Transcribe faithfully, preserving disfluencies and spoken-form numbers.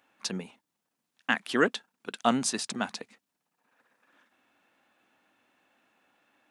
to me. Accurate, but unsystematic.